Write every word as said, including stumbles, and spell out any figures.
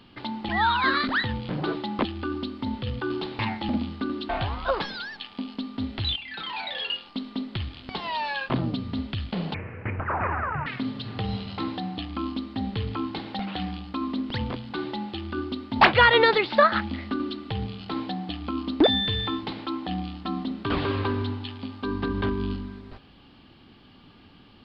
I got another sock!